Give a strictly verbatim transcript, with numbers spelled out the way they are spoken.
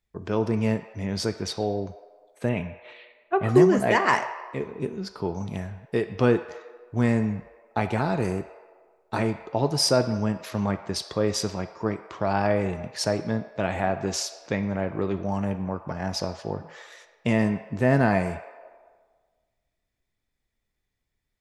for building it. I mean, it was like this whole thing. How And then cool when is I that? it it was cool, yeah. It but when I got it, I all of a sudden went from, like, this place of, like, great pride and excitement that I had this thing that I'd really wanted and worked my ass off for, and then I